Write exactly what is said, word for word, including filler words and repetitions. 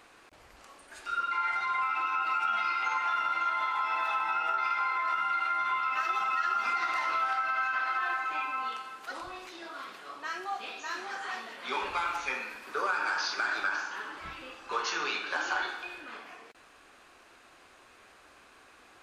よんばん線ドアが閉まります。ご注意ください。